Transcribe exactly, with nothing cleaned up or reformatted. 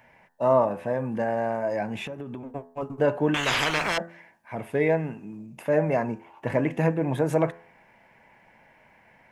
اه فاهم ده. يعني الشادو ديمون ده كل حلقة حرفيا، فاهم يعني، تخليك تحب المسلسل أكتر.